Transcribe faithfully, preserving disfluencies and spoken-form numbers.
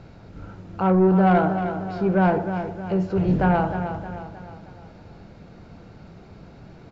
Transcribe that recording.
Aruna, Kirat, and Sunita.